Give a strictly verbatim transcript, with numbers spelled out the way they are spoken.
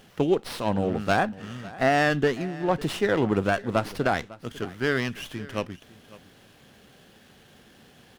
thoughts on all of that, and uh, you'd like to share a little bit of that with us today. That's a very interesting topic.